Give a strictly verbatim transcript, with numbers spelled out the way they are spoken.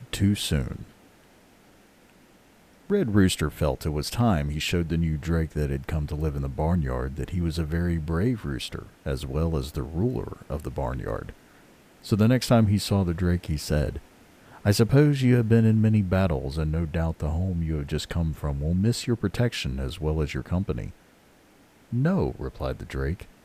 too soon. Red Rooster felt it was time he showed the new drake that had come to live in the barnyard that he was a very brave rooster, as well as the ruler of the barnyard. So the next time he saw the drake, he said, "I suppose you have been in many battles, and no doubt the home you have just come from will miss your protection as well as your company." "No," replied the drake,